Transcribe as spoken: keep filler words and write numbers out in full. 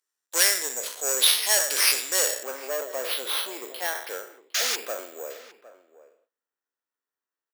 Brandon, of course, had to submit when led by so sweet a captor. Anybody would.